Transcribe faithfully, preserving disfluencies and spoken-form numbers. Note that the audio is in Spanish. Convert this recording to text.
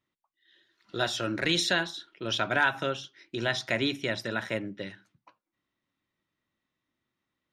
Las sonrisas, los abrazos y las caricias de la gente.